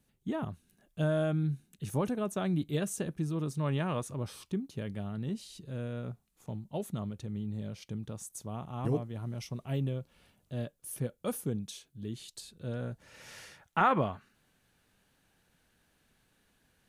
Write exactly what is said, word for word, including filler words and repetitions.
Ja, ähm, ich wollte gerade sagen, die erste Episode des neuen Jahres, aber stimmt ja gar nicht. Äh, vom Aufnahmetermin her stimmt das zwar, aber jo. wir haben ja schon eine äh, veröffentlicht. Äh, aber